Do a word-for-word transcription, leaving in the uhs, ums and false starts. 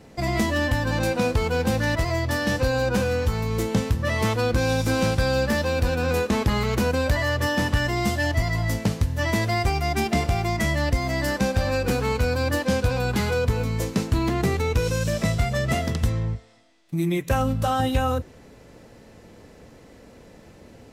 Ngunitaw tayo